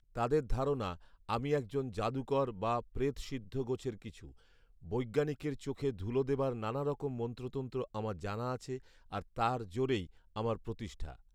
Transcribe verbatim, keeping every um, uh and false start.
তাদের ধারণা আমি একজন জাদুকর বা প্রেতসিদ্ধ গোছের কিছু। বৈজ্ঞানিকের চোখে ধুলো দেবার নানারকম মন্ত্রতন্ত্র আমার জানা আছে আর তার জোরেই আমার প্রতিষ্ঠা